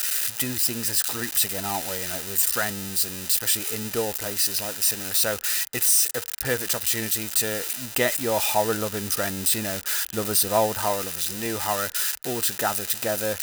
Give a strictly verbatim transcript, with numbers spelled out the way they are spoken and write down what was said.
do things as groups again, aren't we? You know, with friends, and especially indoor places like the cinema. So it's a perfect opportunity to get your horror loving friends, you know, lovers of old horror, lovers of new horror, all to gather together